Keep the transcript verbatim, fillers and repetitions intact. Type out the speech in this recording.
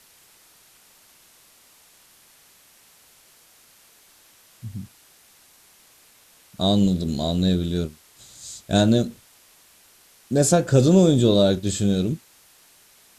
Hı hı. Anladım, anlayabiliyorum. Yani mesela kadın oyuncu olarak düşünüyorum.